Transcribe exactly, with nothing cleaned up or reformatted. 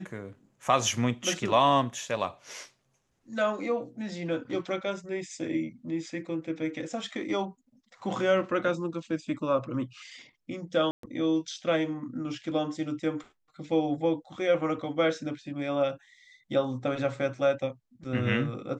que fazes muitos Mas eu quilómetros, sei lá. não, eu imagina, eu por acaso nem sei, nem sei quanto tempo é que é. Sabes que eu correr por acaso nunca foi dificuldade para mim. Então eu distraio-me nos quilómetros e no tempo que vou, vou correr, vou na conversa, ainda por cima ele, ele também já foi atleta de Uhum.